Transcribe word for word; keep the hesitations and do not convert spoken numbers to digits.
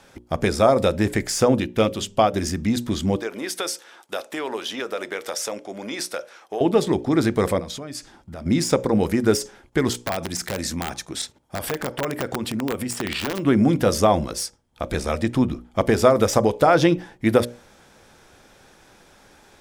Apesar da defecção de tantos padres e bispos modernistas, da teologia da libertação comunista ou das loucuras e profanações da missa promovidas pelos padres carismáticos, a fé católica continua vicejando em muitas almas, apesar de tudo, apesar da sabotagem e da